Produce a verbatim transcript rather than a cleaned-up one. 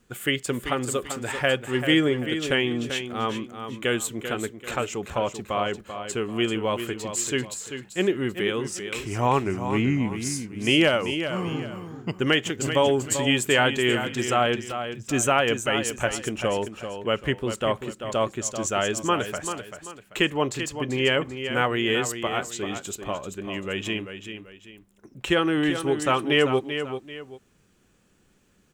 The Freedom pans up to the head, revealing the change. Um, he goes from kind of casual party vibe to a really well-fitted suit. And it reveals Keanu Reeves, Neo. The Matrix evolved to use the idea of desired, desire-based pest control, where people's darkest, darkest desires manifest. Kid wanted to be Neo, now he is, but actually he's just part of the new regime. Keanu Reeves walks out, Neo walks out.